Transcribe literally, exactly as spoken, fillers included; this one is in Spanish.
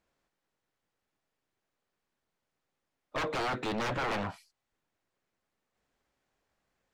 Ok, ok, no hay problema.